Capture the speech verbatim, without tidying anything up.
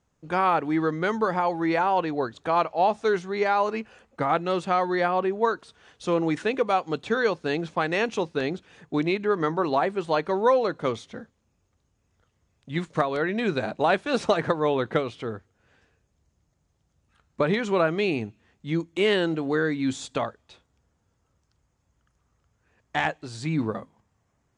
God. We remember how reality works. God authors reality. God knows how reality works. So when we think about material things, financial things, we need to remember life is like a roller coaster. You probably already knew that. Life is like a roller coaster. But here's what I mean. You end where you start. At zero.